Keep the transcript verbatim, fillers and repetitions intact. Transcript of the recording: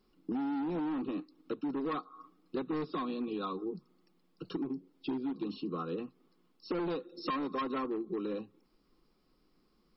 ဝီညွန့်ညွန့်ဖြင့်အတူတကွလက်တွဲဆောင်ရွက်နေတာကိုအထူးကျေးဇူးတင်ရှိပါတယ်ဆက်လက်ဆောင်ရွက်သွားကြဖို့ကိုလည်း